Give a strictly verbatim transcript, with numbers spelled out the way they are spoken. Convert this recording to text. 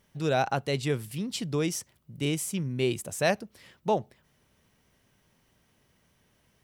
durar até dia vinte e dois desse mês, tá certo? Bom,